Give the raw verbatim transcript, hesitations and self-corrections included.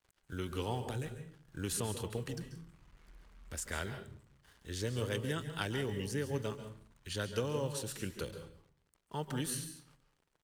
Le Grand Palais, le Centre Pompidou. Pascal, j'aimerais bien aller au musée Rodin. J'adore ce sculpteur. En plus,